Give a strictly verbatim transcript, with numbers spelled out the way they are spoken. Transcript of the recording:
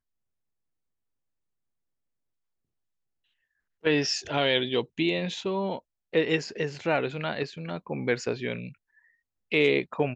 Pues, a ver, yo pienso, e- es, es raro, es una, es una conversación eh,